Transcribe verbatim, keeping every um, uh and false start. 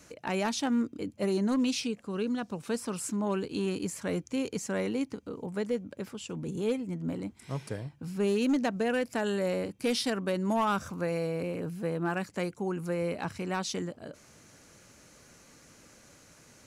היה שם, ראיינו מישהי, קוראים לה פרופסור שמאל, היא ישראלית, ישראלית, עובדת איפשהו בייל, נדמה לי. אוקיי. והיא מדברת על קשר בין מוח ו, ומערכת העיכול ואכילה של...